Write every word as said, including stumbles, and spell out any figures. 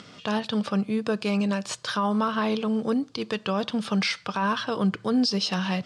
Gestaltung von Übergängen als Traumaheilung und die Bedeutung von Sprache und Unsicherheit